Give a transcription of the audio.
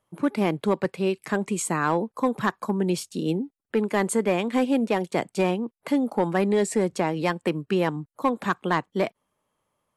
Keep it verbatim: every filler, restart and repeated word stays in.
ผู้แทนทั่วประเทศครั้งที่สามของพรรคคอมมิวนิสต์จีนเป็นการแสดงให้เห็นอย่างจะแจ้งถึงความไว้เนื้อเชื่อใจอย่างเต็มเปี่ยมของพรรครัฐและ